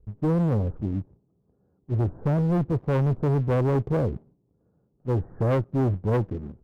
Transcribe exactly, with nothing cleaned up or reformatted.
Again last week was a Sunday performance of a Broadway play. The Shark is Broken,